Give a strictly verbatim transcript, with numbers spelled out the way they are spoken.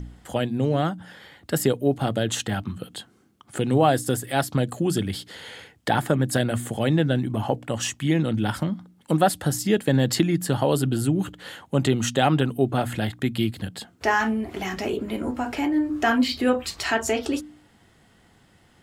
Freund Noah, dass ihr Opa bald sterben wird. Für Noah ist das erstmal gruselig. Darf er mit seiner Freundin dann überhaupt noch spielen und lachen? Und was passiert, wenn er Tilly zu Hause besucht und dem sterbenden Opa vielleicht begegnet? Dann lernt er eben den Opa kennen, dann stirbt tatsächlich